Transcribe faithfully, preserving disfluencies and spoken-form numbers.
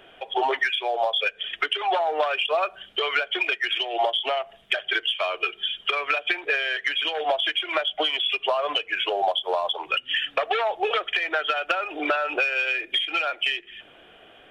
toplumun güclü olması, bütün bu anlayışlar dövlətin də güclü olmasına gətirib çıxardır. Dövlətin e, güclü olması üçün məhz bu institutların da güclü olması lazımdır. Və bu, bu nöqteyi nəzərdən mən e, düşünürəm ki,